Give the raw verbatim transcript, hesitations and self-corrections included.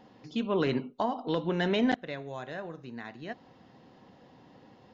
Equivalent o l'abonament a preu hora ordinària.